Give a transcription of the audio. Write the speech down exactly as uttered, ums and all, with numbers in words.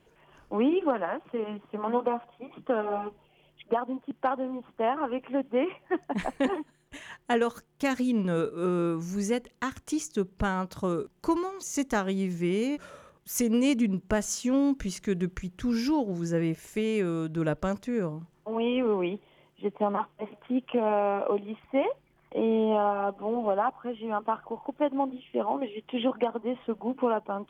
Oui, voilà, c'est, c'est mon nom d'artiste. Euh, je garde une petite part de mystère avec le D. Alors, Karine, euh, vous êtes artiste peintre. Comment c'est arrivé ? C'est né d'une passion, puisque depuis toujours, vous avez fait euh, de la peinture. Oui, oui, oui. J'étais en art plastique euh, au lycée. Et euh, bon, voilà, après, j'ai eu un parcours complètement différent, mais j'ai toujours gardé ce goût pour la peinture.